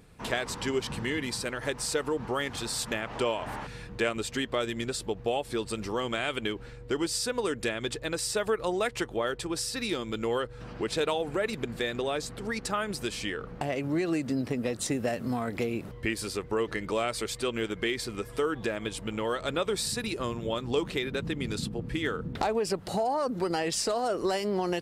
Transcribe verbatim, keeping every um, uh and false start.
Katz Jewish Community Center had several branches snapped off. Down the street by the municipal ball fields on Jerome Avenue, there was similar damage and a severed electric wire to a city-owned menorah, which had already been vandalized three times this year. I really didn't think I'd see that in Margate. Pieces of broken glass are still near the base of the third damaged menorah, another city-owned one located at the municipal pier. I was appalled when I saw it laying on a